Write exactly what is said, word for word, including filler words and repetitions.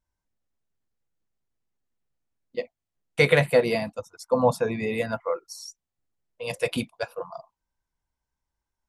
Ya. ¿Qué crees que harían entonces? ¿Cómo se dividirían los roles en este equipo que has formado?